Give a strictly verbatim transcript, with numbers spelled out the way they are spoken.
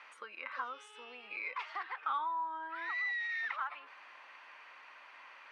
Sweet, how sweet. Aww. I'm Poppy.